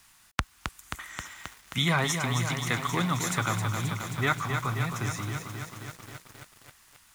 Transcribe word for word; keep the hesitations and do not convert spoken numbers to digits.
Wie heißt die Musik der Krönungszeremonie? Wer komponierte sie?